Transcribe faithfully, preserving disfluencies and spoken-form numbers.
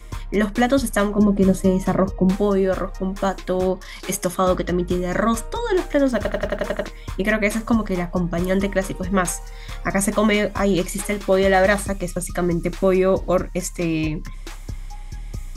Los platos están como que, no sé, es arroz con pollo, arroz con pato, estofado que también tiene arroz, todos los platos acá, acá, acá, acá. Y creo que eso es como que el acompañante clásico. Es más, acá se come, ahí existe el pollo a la brasa, que es básicamente pollo, or, este...